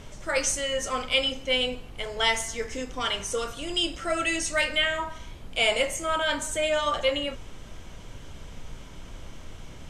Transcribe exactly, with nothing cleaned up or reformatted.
prices on anything unless you're couponing. So if you need produce right now and it's not on sale at any of